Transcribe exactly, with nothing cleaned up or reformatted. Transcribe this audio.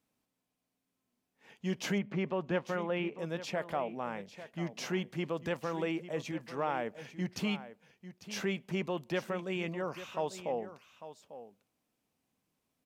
You treat people differently treat people in the differently checkout line. The checkout you treat line. people you differently treat people as you drive. As you, you, drive. Te- you te- treat people differently treat in, people your differently in your household.